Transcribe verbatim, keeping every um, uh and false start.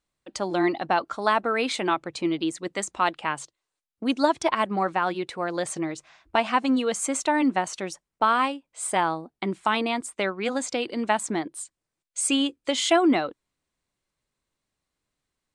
to learn about collaboration opportunities with this podcast. We'd love to add more value to our listeners by having you assist our investors buy, sell, and finance their real estate investments. See the show notes.